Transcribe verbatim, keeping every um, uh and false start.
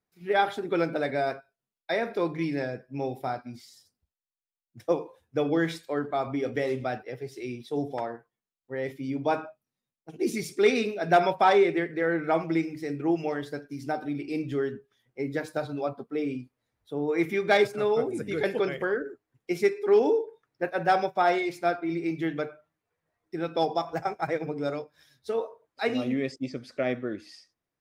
reaction ko lang talaga, I have to agree that Mo Fati's the, the worst or probably a very bad F S A so far for F E U. But at least he's playing. Adama Faye, there, there are rumblings and rumors that he's not really injured and just doesn't want to play. So if you guys know, if you can point. confirm, is it true that Adama Faye is not really injured but tinotopak lang, ayaw maglaro? So, I mean, mga U S D subscribers.